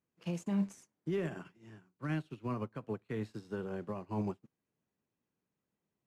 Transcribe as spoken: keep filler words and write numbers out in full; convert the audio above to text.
Case notes? Yeah, yeah. Brant's was one of a couple of cases that I brought home with me.